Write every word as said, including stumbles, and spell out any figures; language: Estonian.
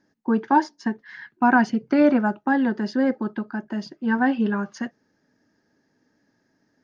kuid vastsed parasiteerivad paljudes veeputukates ja vähilaadsed.